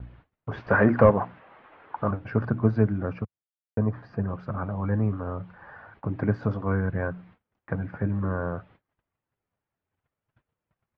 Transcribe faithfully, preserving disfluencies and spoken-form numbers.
مستحيل طبعا. انا شفت الجزء اللي شفت التاني في السينما بصراحة، الاولاني ما كنت لسه صغير يعني. كان الفيلم